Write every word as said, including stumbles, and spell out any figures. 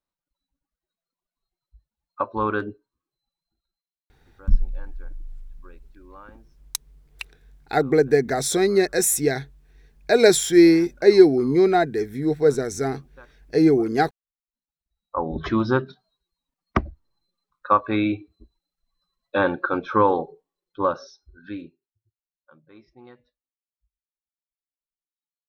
Uploaded. Pressing enter to break two lines. Agblede gasonye esia. Eleswe eye wo nyona de view for zaza eye wo nya. I will choose it. Copy and control plus V. I'm pasting it.